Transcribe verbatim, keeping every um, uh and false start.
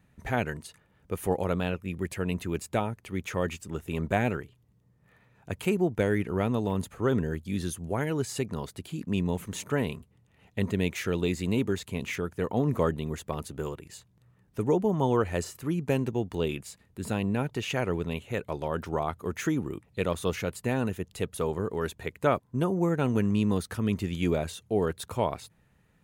patterns before automatically returning to its dock to recharge its lithium battery. A cable buried around the lawn's perimeter uses wireless signals to keep Mimo from straying and to make sure lazy neighbors can't shirk their own gardening responsibilities. The robo-mower has three bendable blades designed not to shatter when they hit a large rock or tree root. It also shuts down if it tips over or is picked up. No word on when Mimo's coming to the U S or its cost.